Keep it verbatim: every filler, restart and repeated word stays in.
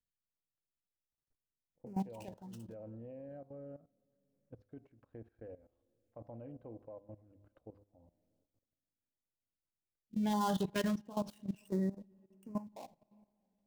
Ok, Ok, en d'accord. une dernière. euh, Est-ce que tu préfères... Enfin, t'en as une toi ou pas? Moi, je n'ai plus trop, je crois. Non, j'ai pas d'inspiration, je, je te mens pas.